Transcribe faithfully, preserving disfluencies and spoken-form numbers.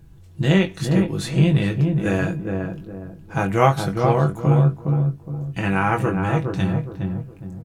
Next, Next, it was hinted it was that, that, that hydroxychloroquine and ivermectin